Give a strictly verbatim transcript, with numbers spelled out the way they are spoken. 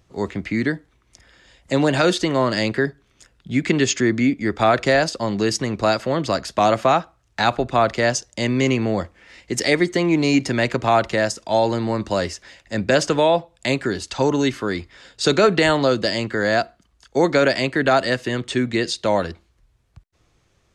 or computer. And when hosting on Anchor, you can distribute your podcast on listening platforms like Spotify, Apple Podcasts, and many more. It's everything you need to make a podcast all in one place. And best of all, Anchor is totally free. So go download the Anchor app or go to anchor dot f m to get started.